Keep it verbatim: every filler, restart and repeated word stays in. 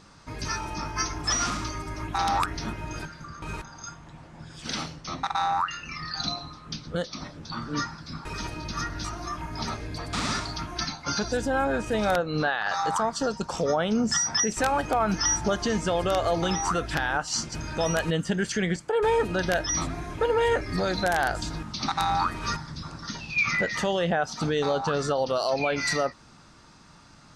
But there's another thing on that. It's also the coins. They sound like on Legend of Zelda: A Link to the Past. On that Nintendo screen, it goes man like that, man like that. That totally has to be Legend of Zelda: A Link to the